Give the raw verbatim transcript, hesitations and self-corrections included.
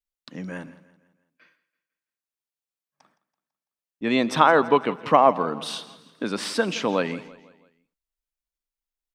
Amen. Yeah, the entire book of Proverbs is essentially